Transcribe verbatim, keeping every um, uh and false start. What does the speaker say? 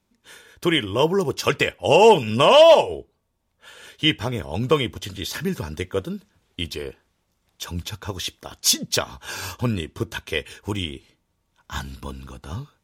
둘이 러블러브 절대. Oh no! 이 방에 엉덩이 붙인 지 삼 일도 안 됐거든. 이제 정착하고 싶다. 진짜. 언니 부탁해. 우리 안 본 거다.